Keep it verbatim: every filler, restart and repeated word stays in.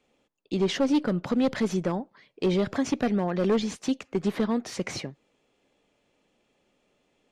Il est choisi comme premier président et gère principalement la logistique des différentes sections.